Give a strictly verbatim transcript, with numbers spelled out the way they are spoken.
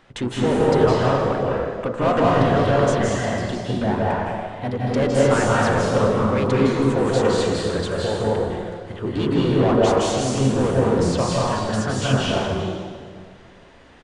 Two forward did not, but Robin held out his hands to keep them back, and a dead silence was filled with great forces who pressed forward, and who eagerly watched the scene before them with the soft sunshine.